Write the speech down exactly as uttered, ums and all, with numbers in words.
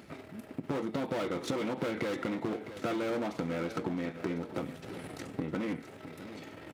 Poistutaan paikalta. Se oli nopea keikka niin kuin tälleen omasta mielestä kun miettii, mutta niinpä niin.